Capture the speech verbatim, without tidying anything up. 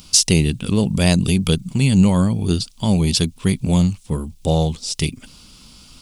stated a little badly, but Leonora was always a great one for a bald statement.